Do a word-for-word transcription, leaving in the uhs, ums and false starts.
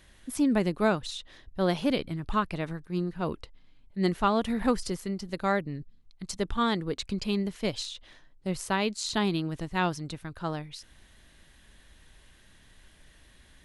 Seen by the Groac'h, Bella hid it in a pocket of her green coat, and then followed her hostess into the garden and to the pond which contained the fish, their sides shining with a thousand different colors.